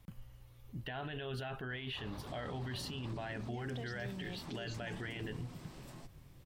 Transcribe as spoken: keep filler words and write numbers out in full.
Domino's operations are overseen by a board of directors led by Brandon.